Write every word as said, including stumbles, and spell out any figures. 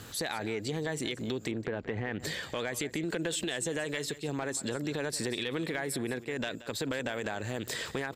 से आगे। जी हाँ गाइस, एक दो तीन पे रहते हैं। और गाइस ये तीन कंटेस्टेंट ऐसे जाएंगे गाइस जो कि हमारे झलक दिखाएगा सीजन इलेवन के गाइस विनर के सबसे बड़े दावेदार हैं। वो यहाँ